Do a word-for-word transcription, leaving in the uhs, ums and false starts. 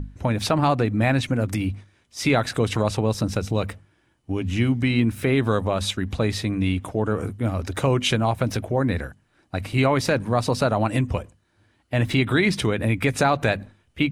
point. If somehow the management of the Seahawks goes to Russell Wilson and says, look, would you be in favor of us replacing the quarter, you know, the coach and offensive coordinator? Like he always said, Russell said, I want input. And if he agrees to it and it gets out that